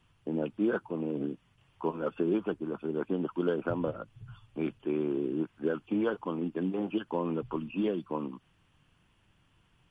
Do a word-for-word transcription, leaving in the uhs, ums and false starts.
en Artigas con el con la FEDESA, que es la Federación de Escuelas de Samba este, de Artigas, con la Intendencia, con la policía y con